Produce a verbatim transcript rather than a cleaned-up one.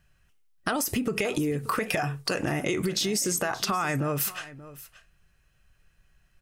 And also people get you quicker, don't they? It reduces that time of